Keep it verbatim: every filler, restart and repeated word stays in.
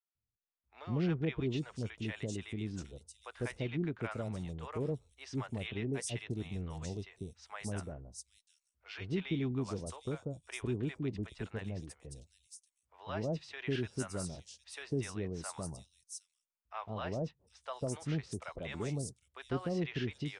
Мы уже привычно включали телевизор, подходили к экрану мониторов и смотрели очередные новости с Майдана. Жители Юго-Востока привыкли быть патерналистами. Власть все решит за нас, все сделает сама. А власть, столкнувшись с проблемой, пыталась решить